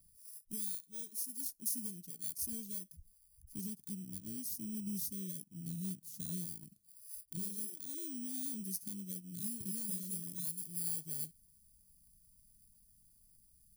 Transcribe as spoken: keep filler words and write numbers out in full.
Yeah, well, she just, she didn't say that. She was like, she was like, I've never seen you be so, like, not fun. And really? I was like, oh, yeah, I'm just kind of, like, not you, performing. You're usually fun, and you're like, a